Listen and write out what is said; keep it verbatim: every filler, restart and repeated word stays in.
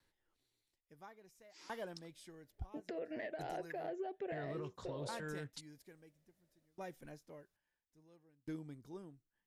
If I gotta say, I gotta make sure it's positive. Tornerà a casa presto. A little closer. Content to you that's gonna make a difference in your life, and I start delivering doom and gloom.